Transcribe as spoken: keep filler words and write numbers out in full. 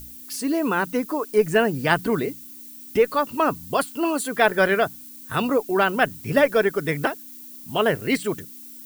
रक्सीले मातेको एकजना यात्रुले टेक अफमा बस्न अस्वीकार गरेर हाम्रो उडानमा ढिलाइ गरेको देख्दा मलाई रिस उठ्यो।